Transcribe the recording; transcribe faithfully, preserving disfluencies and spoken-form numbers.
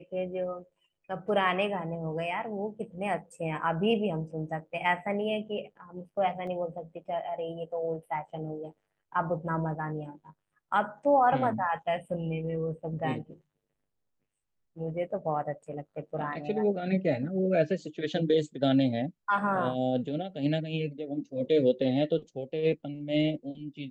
थे जो पुराने गाने हो गए यार, वो कितने अच्छे हैं, अभी भी हम सुन सकते हैं। ऐसा नहीं है कि हम उसको ऐसा नहीं बोल सकते कि अरे ये तो ओल्ड फैशन हो गया, अब उतना मजा नहीं आता। अब तो और हम्म। मजा आता है सुनने में वो सब जी। गाने। मुझे तो बहुत अच्छे लगते हैं पुराने एक्चुअली वो गाने। गाने क्या है ना, वो ऐसे सिचुएशन बेस्ड गाने हैं हाँ हाँ। अ, जो ना कहीं ना कहीं एक जब हम छोटे होते हैं तो छोटेपन में उन चीज